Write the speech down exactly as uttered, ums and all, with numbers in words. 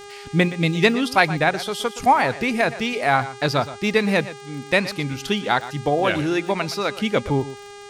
Men, men i den udstrækning, der er det, så, så tror jeg, at det her, det er, altså, det er den her dansk industri-agtige borgerlighed, ja. Ikke, hvor man sidder og kigger på